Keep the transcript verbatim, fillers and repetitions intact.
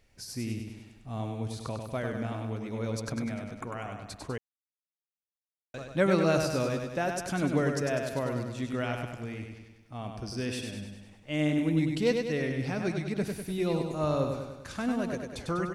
see, um, which is called Fire Mountain, where the oil is coming out of the ground. It's crazy. But nevertheless, though, it, that's kind of where it's at as far as geographically uh, positioned. And when you get there, you have a, you get a feel of kind of like a Turkey